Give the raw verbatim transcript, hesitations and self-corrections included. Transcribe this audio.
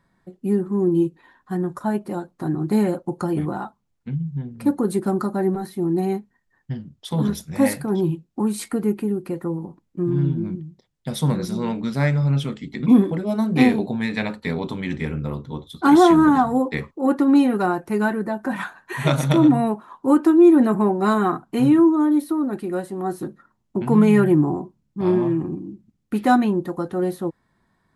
いうふうに、あの、書いてあったので、おうん。粥は。うん。うん。結構時間かかりますよね。うん。そうであ、すね。確かに美味しくできるけど、ううん。いん、や、そうなんですよ。そのうん、具材の話を聞いて、んこうん、れはなんでおええ、米じゃなくてオートミールでやるんだろうってことをちょっと一瞬僕ああ、お、思って。オートミールが手軽だから。しかも、オートミールの方が栄うん。養がありそうな気がします。おう米よりん。も。うああ。ん。ビタミンとか取れそう。